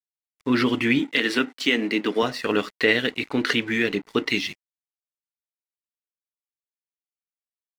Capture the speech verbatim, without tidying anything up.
Aujourd'hui, elles obtiennent des droits sur leurs terres et contribuent à les protéger.